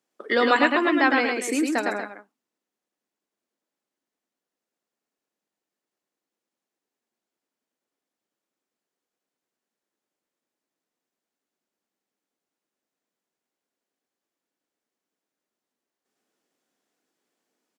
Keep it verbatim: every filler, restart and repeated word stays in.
Lo más recomendable es Instagram.